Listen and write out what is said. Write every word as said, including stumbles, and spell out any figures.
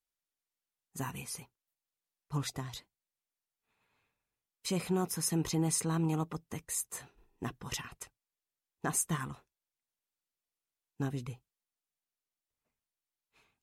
Závěsy. Polštář. Všechno, co jsem přinesla, mělo podtext. Na pořád. Nastálo. Navždy.